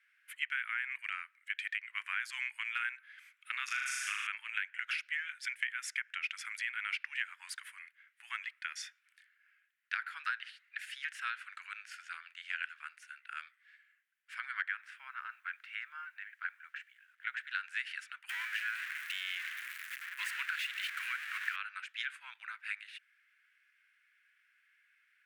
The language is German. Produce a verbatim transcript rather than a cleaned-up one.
auf eBay ein oder wir tätigen Überweisungen online. Andererseits, beim Online-Glücksspiel sind wir eher skeptisch. Das haben Sie in einer Studie herausgefunden. Woran liegt das? Da kommt eigentlich eine Vielzahl von Gründen zusammen, die hier relevant sind. Ähm, fangen wir mal ganz vorne an beim Thema, nämlich beim Glücksspiel. Glücksspiel an sich ist eine Branche, die aus unterschiedlichen Gründen und gerade nach Spielform unabhängig